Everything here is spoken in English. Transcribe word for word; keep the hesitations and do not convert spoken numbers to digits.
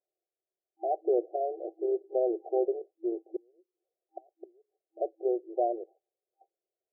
After a time, a few small recordings were cleaned, after which upgrades vanished.